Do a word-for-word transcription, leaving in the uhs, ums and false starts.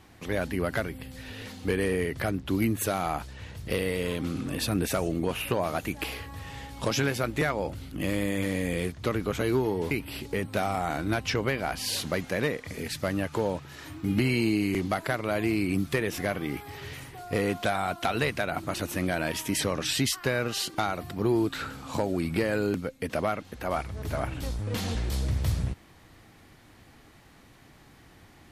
Reatik bakarrik, bere kantugintza eh, esan dezagun gozoagatik. Josele Santiago eh, torriko zaigu, eta Nacho Vegas baita ere, Espainiako bi bakarlari interesgarri. Eta taldeetara pasatzen gara, Estizor Sisters, Art Brut, Howie Gelb, eta bar, eta bar, eta bar.